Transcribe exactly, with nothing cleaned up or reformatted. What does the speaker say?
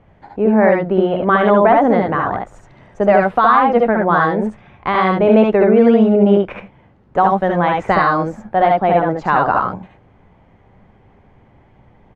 You heard the Meinl resonant mallets. So there are five different ones, and they make the really unique dolphin-like sounds that I played on the Chow Gong.